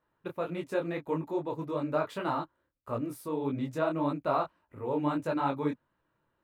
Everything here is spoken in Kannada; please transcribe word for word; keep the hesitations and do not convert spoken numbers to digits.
ಫರ್ನೀಚರ್ನೇ ಕೊಂಡ್ಕೋಬಹುದು ಅಂದಾಕ್ಷಣ ಕನ್ಸೋ ನಿಜಾನೋ ಅಂತ ರೋಮಾಂಚನ ಆಗೋಯ್ತು.